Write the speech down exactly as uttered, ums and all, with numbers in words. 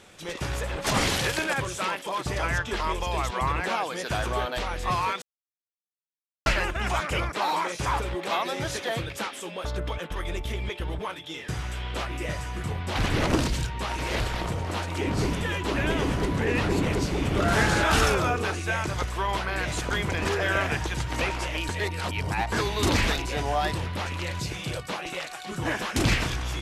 Isn't that Seinfeld's entire combo ironic? How is it ironic? Oh, I'm fucking awesome. Common mistake. From the top so much the button breaking they can't make it rewind again. Body that, we gon' body that, body that, we gon' body that. I love the sound of a grown man screaming in terror that just makes me sick. You have to do little things in life.